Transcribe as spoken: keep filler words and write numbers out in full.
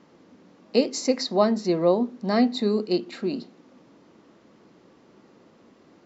eight six one zero nine two eight three